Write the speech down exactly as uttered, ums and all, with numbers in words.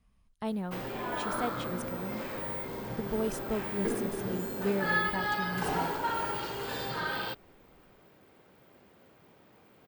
I know. She said she was coming. The boy spoke listlessly, wearily, without turning his head.